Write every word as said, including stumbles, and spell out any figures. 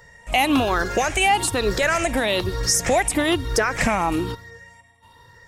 and more. Want the edge? Then get on the grid. sports grid dot com.